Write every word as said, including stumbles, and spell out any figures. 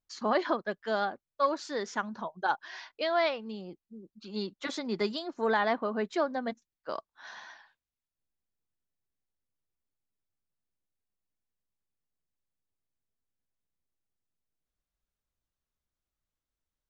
所有的歌都是相同的，因为你你你就是你的音符来来回回就那么几个。